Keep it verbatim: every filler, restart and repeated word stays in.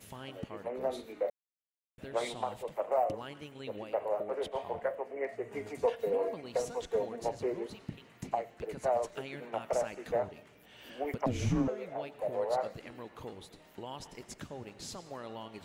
fine particles. They're soft, blindingly white quartz powder. Normally, such quartz has a rosy pink tint because of its iron oxide coating. But the sugary white quartz of the Emerald Coast lost its coating somewhere along its